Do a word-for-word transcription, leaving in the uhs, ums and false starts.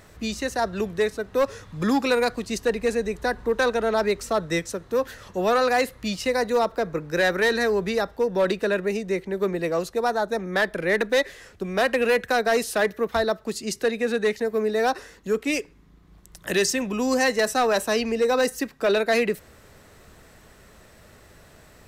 पीछे से आप लुक देख सकते हो, ब्लू कलर का कुछ इस तरीके से दिखता है। टोटल कलर आप एक साथ देख सकते हो। ओवरऑल गाइस पीछे का जो आपका ग्रैब रेल है वो भी आपको बॉडी कलर में ही देखने को मिलेगा। उसके बाद आते हैं मैट रेड पे। तो मैट रेड का गाइस साइड प्रोफाइल आप कुछ इस तरीके से देखने को मिलेगा, जो कि रेसिंग ब्लू है जैसा वैसा ही मिलेगा भाई, सिर्फ कलर का ही